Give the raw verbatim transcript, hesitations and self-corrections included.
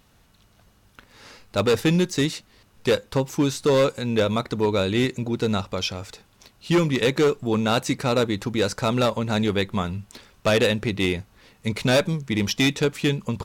Dabei befindet sich der Top-Food-Store in der Magdeburger Allee in guter Nachbarschaft. Hier um die Ecke wohnen Nazi-Kader wie Tobias Kammler und Hanjo Weckmann, beide N P D, in Kneipen wie dem Stehtöpfchen und